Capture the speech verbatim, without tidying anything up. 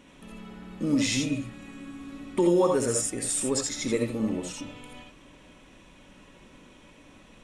ungir todas as pessoas que estiverem conosco.